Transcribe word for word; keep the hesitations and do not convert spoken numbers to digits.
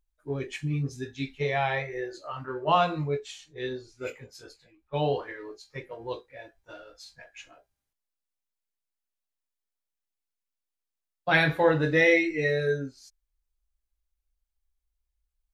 which means the G K I is under one, which is the consistent goal here. Let's take a look at the snapshot. Plan for the day is